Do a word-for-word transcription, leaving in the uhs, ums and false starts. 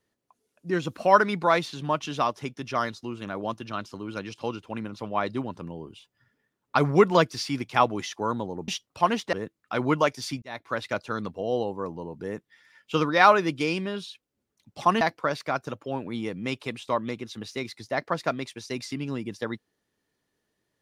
there's a part of me, Bryce, as much as I'll take the Giants losing, I want the Giants to lose. I just told you twenty minutes on why I do want them to lose. I would like to see the Cowboys squirm a little bit, punish a bit. I would like to see Dak Prescott turn the ball over a little bit. So the reality of the game is punish Dak Prescott to the point where you make him start making some mistakes, because Dak Prescott makes mistakes seemingly against every